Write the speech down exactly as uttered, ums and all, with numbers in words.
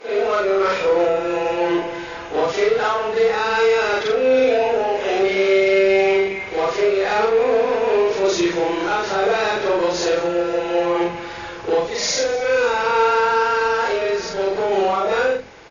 والمحروم وفي الأرض آيات للموقنين وفي أنفسكم أفلا تبصرون وفي السماء